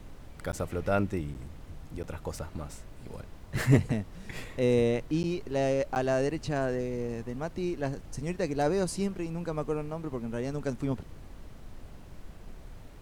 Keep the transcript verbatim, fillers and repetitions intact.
casa flotante y, y otras cosas más igual. eh, y la, a la derecha de, de Mati, la señorita que la veo siempre y nunca me acuerdo el nombre porque en realidad nunca fuimos